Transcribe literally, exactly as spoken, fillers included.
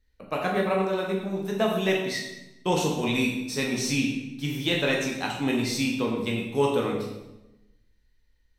Κάποια πράγματα δηλαδή που δεν τα βλέπεις τόσο πολύ σε νησί και ιδιαίτερα έτσι, ας πούμε, νησί των γενικότερων